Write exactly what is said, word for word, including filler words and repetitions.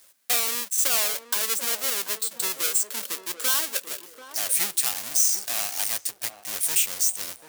And so I was never able to do this completely privately. A few times uh, I had to pick the officials, the